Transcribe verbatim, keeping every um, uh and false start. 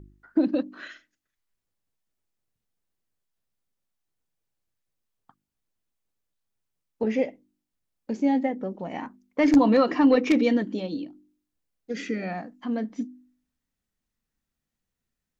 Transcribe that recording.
我是我现在在德国呀，但是我没有看过这边的电影，就是他们自